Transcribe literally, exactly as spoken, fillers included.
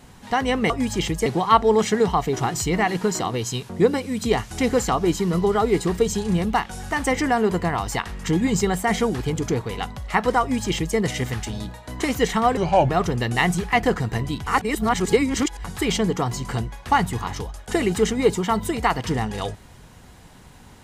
当年美国预计时间，美国阿波罗十六号飞船携带了一颗小卫星。原本预计啊，这颗小卫星能够绕月球飞行一年半，但在质量流的干扰下，只运行了三十五天就坠毁了，还不到预计时间的十分之一。这次嫦娥六号瞄准的南极埃特肯盆地阿迪索纳属结云石最深的撞击坑，换句话说，这里就是月球上最大的质量流。